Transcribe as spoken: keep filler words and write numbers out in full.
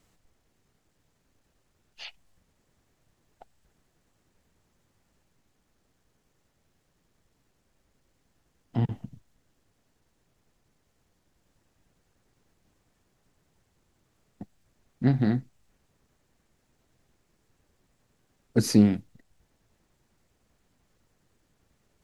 Hum. Uhum. Sim.